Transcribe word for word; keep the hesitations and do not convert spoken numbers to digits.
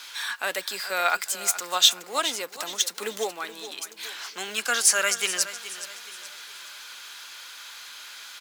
таких активистов в вашем городе, потому что по-любому они есть. Ну, мне кажется, раздельно